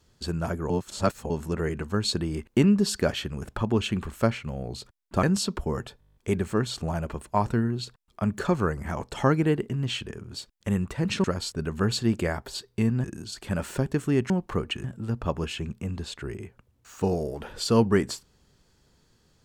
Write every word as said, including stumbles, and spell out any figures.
inaugural Festival of Literary Diversity in discussion with publishing professionals to and support a diverse lineup of authors, uncovering how targeted initiatives and intentional address the diversity gaps in can effectively approach the publishing industry. Fold celebrates